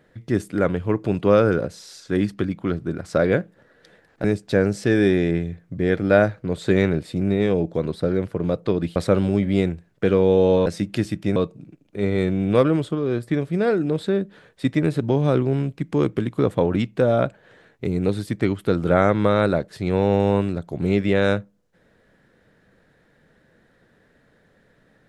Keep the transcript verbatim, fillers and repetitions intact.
que es la mejor puntuada de las seis películas de la saga. Tienes chance de verla, no sé, en el cine o cuando salga en formato digital, pasar muy bien. Pero así que si tienes, eh, no hablemos solo de Destino Final, no sé si tienes vos algún tipo de película favorita, eh, no sé si te gusta el drama, la acción, la comedia.